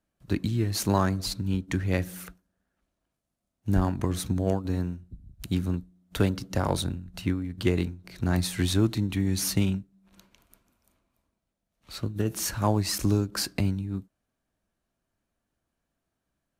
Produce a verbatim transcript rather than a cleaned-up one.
the E S lines need to have numbers more than even twenty thousand till you're getting nice result into your scene. So that's how it looks, and you